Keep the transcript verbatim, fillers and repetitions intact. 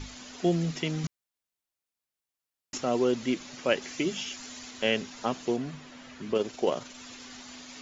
Home team sour deep fried fish and Apom Berkuah.